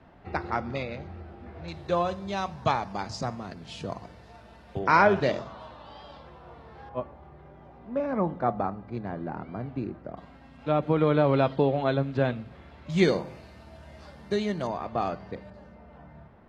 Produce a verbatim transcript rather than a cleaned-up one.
kami ni Doña Baba sa mansion. Oh. Alden, oh. meron ka bang kinalaman dito? Wala po, Lola. Wala po akong alam dyan. You, do you know about it?